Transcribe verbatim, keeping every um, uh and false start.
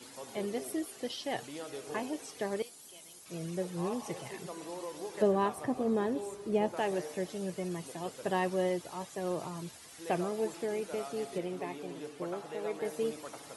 And this is the shift. I have started getting in the rooms again. The last couple of months, yes, I was searching within myself, but I was also, um, summer was very busy, getting back into school was very busy.